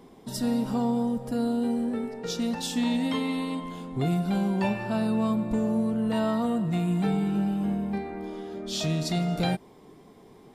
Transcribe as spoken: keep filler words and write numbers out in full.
最后的结局，为何我还忘不了你？时间改